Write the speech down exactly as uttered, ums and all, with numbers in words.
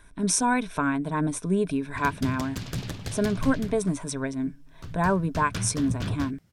I'm sorry to find that I must leave you for half an hour. Some important business has arisen, but I will be back as soon as I can.